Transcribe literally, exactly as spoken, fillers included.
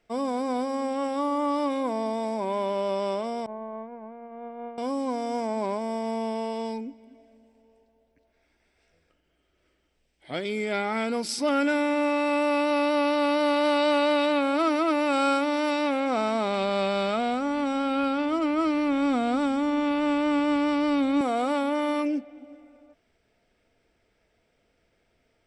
حي على الصلاة